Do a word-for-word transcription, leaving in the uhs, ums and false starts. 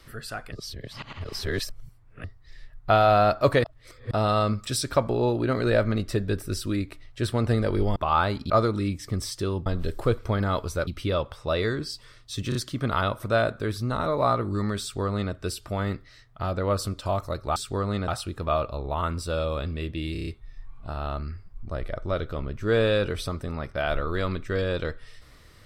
for a second. No, seriously. No, seriously. Uh, okay. Um, just a couple. We don't really have many tidbits this week. Just one thing that we want to buy. Other leagues can still. A quick point out was that E P L players. So just keep an eye out for that. There's not a lot of rumors swirling at this point. Uh, there was some talk like last swirling last week about Alonso and maybe um, like Atletico Madrid or something like that, or Real Madrid or.